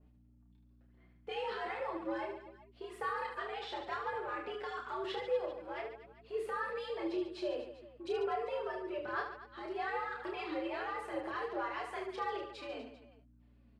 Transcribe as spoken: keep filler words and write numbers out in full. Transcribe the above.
તે હરણ વન, હિસાર અને શતાવર વાટિકા ઔષધિ વન હિસારની નજીક છે, જે બંને વન વિભાગ હરિયાણા અને હરિયાણા સરકાર દ્વારા સંચાલિત છે.